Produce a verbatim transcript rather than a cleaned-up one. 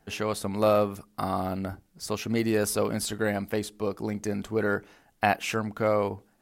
Show us some love on social media, so Instagram, Facebook, LinkedIn, Twitter, at Shermco,